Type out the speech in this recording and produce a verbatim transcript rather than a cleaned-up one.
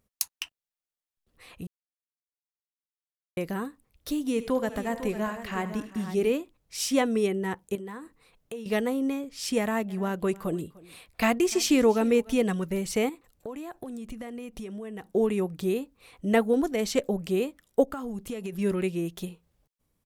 kĩigĩtwo gatagatĩ ga kandi igĩrĩ cia mĩena ĩna ĩiganaine cia rangi wa ngoikoni. Kandi ici ciĩrũgamĩtie na mũthece ũrĩa ũnyitithanĩtie mwena ũrĩa ũngĩ, naguo mũthece ũngĩ ũkahutia gĩthiũrũrĩ gĩkĩ.